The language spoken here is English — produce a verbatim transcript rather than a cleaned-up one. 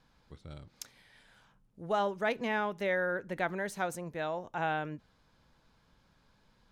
What's that? Well, right now, they're the governor's housing bill. Um,